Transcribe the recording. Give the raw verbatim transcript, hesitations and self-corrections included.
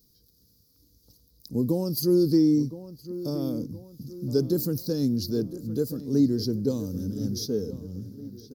We're going through the going through uh, the, the different things that different leaders have done and, and said.